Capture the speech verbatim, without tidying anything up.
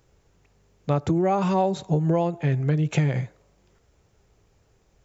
Natura House Omron and Manicare